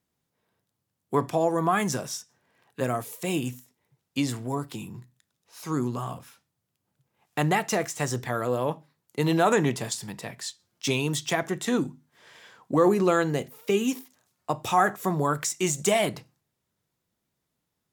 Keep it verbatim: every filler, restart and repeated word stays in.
where Paul reminds us that our faith is working through love. And that text has a parallel in another New Testament text, James chapter two, where we learn that faith apart from works is dead.